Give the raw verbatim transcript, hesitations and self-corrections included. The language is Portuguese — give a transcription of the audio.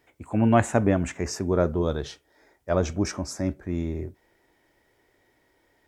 E como nós sabemos que as seguradoras, elas buscam sempre